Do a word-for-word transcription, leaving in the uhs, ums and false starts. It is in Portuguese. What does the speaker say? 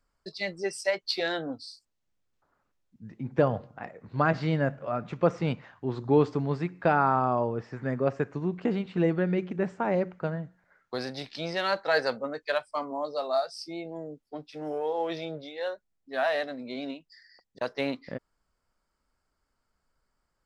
eu tinha dezessete anos. Então, imagina, tipo assim, os gostos musical, esses negócios, é tudo que a gente lembra meio que dessa época, né? Coisa de quinze anos atrás, a banda que era famosa lá, se não continuou hoje em dia, já era, ninguém nem... Já tem... É.